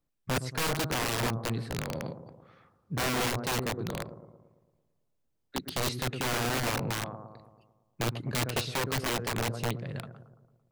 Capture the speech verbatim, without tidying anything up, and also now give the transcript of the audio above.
バチカンとかは本当にそのローマ帝国のキリスト教の、まあ、が結晶化された街みたいな